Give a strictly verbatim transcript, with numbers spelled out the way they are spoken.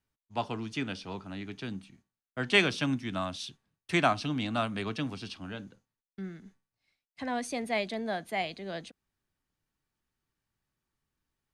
包括入境的时候可能一个证据。而这个证据呢，是退党声明呢，美国政府是承认的。嗯，看到现在真的在这个